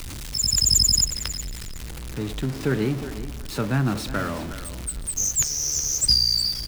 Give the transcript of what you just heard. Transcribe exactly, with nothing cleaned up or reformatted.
Page two thirty, Savannah Sparrow.